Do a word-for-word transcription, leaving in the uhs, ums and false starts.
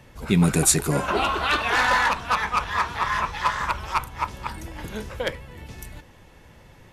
i мотоцикл.